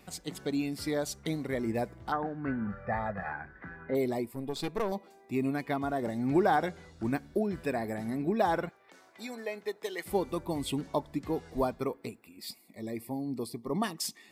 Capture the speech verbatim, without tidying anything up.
experiencias en realidad aumentada. El iPhone doce Pro tiene una cámara gran angular, una ultra gran angular y un lente telefoto con zoom óptico cuatro equis. El iPhone doce Pro Max